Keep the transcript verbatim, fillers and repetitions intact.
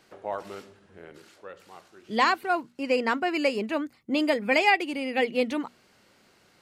Lavrov இதை நம்பவில்லை என்றும் நீங்கள் விளையாடுகிறீர்கள் என்றும்